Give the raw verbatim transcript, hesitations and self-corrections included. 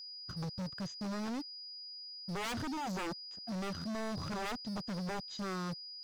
החלטות קסטומריות. ביחד עם זאת, אנחנו חיות בתרבות ש...